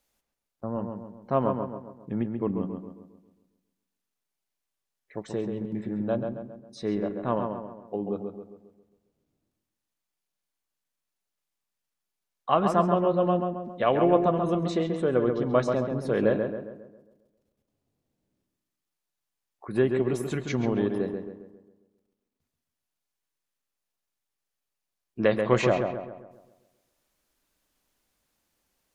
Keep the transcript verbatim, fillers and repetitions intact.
Tamam. Tamam. Ümitburnu. Çok sevdiğim bir filmden şey tamam oldu. Abi sen bana o zaman yavru vatanımızın bir şeyini söyle bakayım, başkentini söyle. Kuzey Kıbrıs Türk Cumhuriyeti. Lefkoşa.